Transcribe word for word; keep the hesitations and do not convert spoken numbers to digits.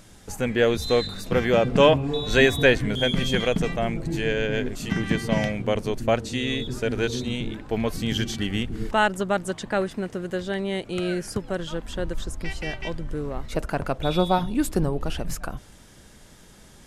Wstęp Białystok sprawiła to, że jesteśmy. Chętnie się wraca tam, gdzie ci ludzie są bardzo otwarci, serdeczni, pomocni i życzliwi. Bardzo, bardzo czekałyśmy na to wydarzenie i super, że przede wszystkim się odbyła. Siatkarka plażowa Justyna Łukaszewska.